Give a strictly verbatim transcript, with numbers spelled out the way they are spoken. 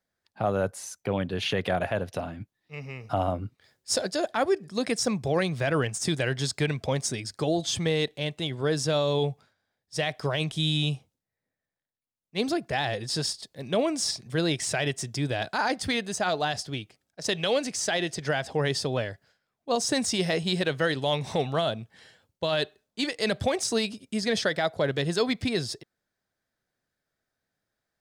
how that's going to shake out ahead of time. Mm-hmm. Um, so I would look at some boring veterans too that are just good in points leagues. Goldschmidt, Anthony Rizzo, Zach Greinke, names like that. It's just no one's really excited to do that. I, I tweeted this out last week. I said no one's excited to draft Jorge Soler. Well, since he had, he hit a very long home run, but even in a points league, he's going to strike out quite a bit. His O B P is